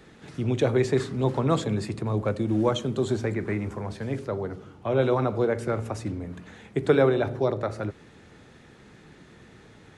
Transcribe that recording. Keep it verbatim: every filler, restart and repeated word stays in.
Y muchas veces no conocen el sistema educativo uruguayo, entonces hay que pedir información extra. Bueno, ahora lo van a poder acceder fácilmente. Esto le abre las puertas a los